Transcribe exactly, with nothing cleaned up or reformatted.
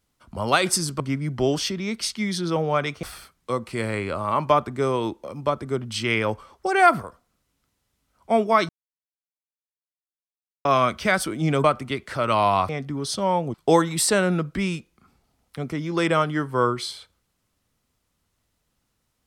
My lights is about to give you bullshitty excuses on why they can't. Okay, uh, I'm about to go. I'm about to go to jail. Whatever. On why uh, cats, you know, about to get cut off. Can't do a song with, or you send them the beat. Okay, you lay down your verse.